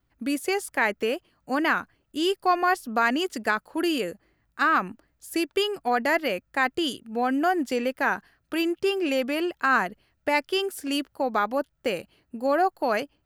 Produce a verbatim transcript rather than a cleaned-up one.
ᱵᱤᱥᱮᱥ ᱠᱟᱭᱛᱮ ᱚᱱᱟ ᱤᱼᱠᱚᱢᱟᱨᱥ ᱵᱟᱹᱱᱤᱡᱽ ᱜᱟᱹᱠᱷᱩᱲᱤᱭᱟᱹ, ᱟᱢ ᱥᱤᱯᱤᱝ ᱚᱨᱰᱟᱨ ᱨᱮ ᱠᱟᱹᱴᱤᱡ ᱵᱚᱨᱱᱚᱱ ᱡᱮᱞᱮᱠᱟ ᱯᱨᱤᱱᱴᱤᱝ ᱞᱮᱵᱮᱞ ᱟᱨ ᱯᱮᱠᱤᱝ ᱥᱞᱤᱯ ᱠᱚ ᱵᱟᱵᱚᱫ ᱛᱮ ᱜᱚᱲᱚ ᱠᱚᱭ